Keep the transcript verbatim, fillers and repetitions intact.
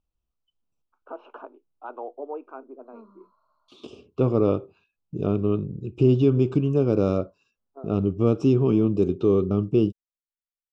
確かに、あの、重い感じがないんで。だから、あの、ページをめくりながら、あの、分厚い本を読んでると何ページ